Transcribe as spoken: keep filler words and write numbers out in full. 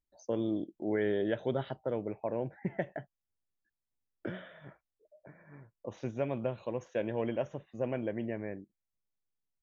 يحصل وياخدها حتى لو بالحرام. اصل الزمن ده خلاص، يعني هو للاسف زمن لامين يامال.